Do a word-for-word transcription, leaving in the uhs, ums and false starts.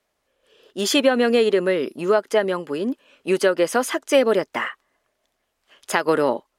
이십여 명의 이름을 유학자 명부인 유적에서 삭제해버렸다. 자고로